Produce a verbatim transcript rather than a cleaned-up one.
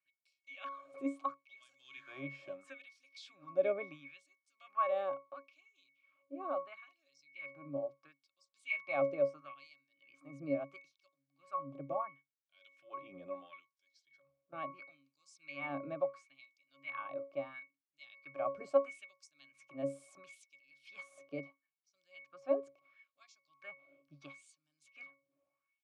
Ja, de snakker jo så refleksjoner over livet sitt, så man bare, ok, ja, det her høres jo ikke helt normalt ut, og spesielt det at de også da har hjemmeundervisning som gjør at de ikke omgås andre barn. Nei, de får ingen normal oppvekst, liksom. Nei, de omgås med, med voksne hele tiden, og det er jo ikke, det er jo ikke bra. Pluss at disse voksne menneskene smisker eller fjesker, som det heter på svensk, og er såkalte yes-mennesker.